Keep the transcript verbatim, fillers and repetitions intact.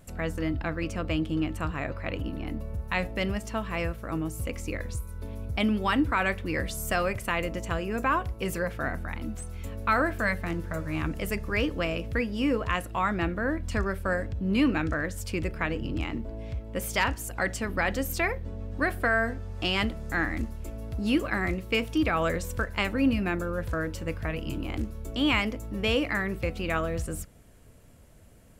President of Retail Banking at Telhio Credit Union. I've been with Telhio for almost six years. And one product we are so excited to tell you about is Refer a Friend. Our Refer a Friend program is a great way for you as our member to refer new members to the credit union. The steps are to register, refer, and earn. You earn fifty dollars for every new member referred to the credit union, and they earn fifty dollars as well.